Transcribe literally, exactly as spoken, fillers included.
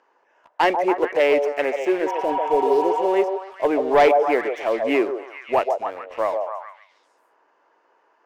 I'm Pete LePage, and as soon as Chrome forty-eight is released, I'll be right here to tell you what's new in Chrome.